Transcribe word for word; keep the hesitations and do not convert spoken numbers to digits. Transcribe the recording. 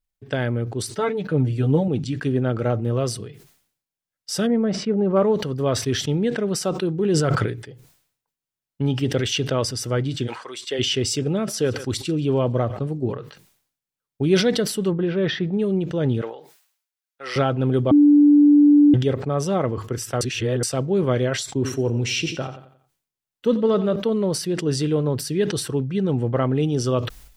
питаемое кустарником, вьюном и дикой виноградной лозой. Сами массивные ворота в два с лишним метра высотой были закрыты. Никита рассчитался с водителем хрустящей ассигнацией и отпустил его обратно в город. Уезжать отсюда в ближайшие дни он не планировал. Жадным любопытством герб Назаровых, представляющий собой варяжскую форму щита. Тот был однотонного светло-зеленого цвета с рубином в обрамлении золотой